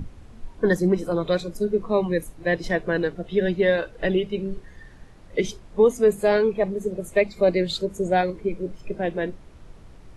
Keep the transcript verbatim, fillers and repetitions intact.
Und deswegen bin ich jetzt auch nach Deutschland zurückgekommen. Jetzt werde ich halt meine Papiere hier erledigen. Ich muss mir sagen, ich habe ein bisschen Respekt vor dem Schritt zu sagen, okay, gut, ich gebe halt mein